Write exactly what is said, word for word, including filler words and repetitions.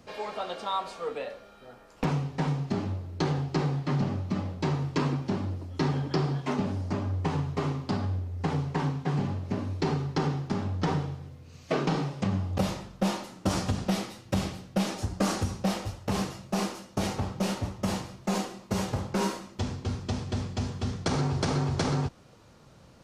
Forth on the toms for a bit.